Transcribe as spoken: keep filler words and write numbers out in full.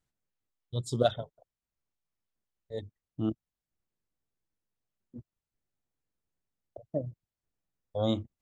رياضة سباحة. إيه. مم. تمام.